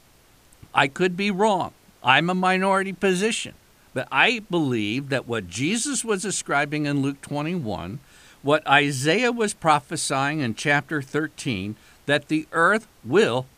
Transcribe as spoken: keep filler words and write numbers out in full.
I could be wrong. I'm a minority position. But I believe that what Jesus was ascribing in Luke twenty-one, what Isaiah was prophesying in chapter thirteen, that the earth will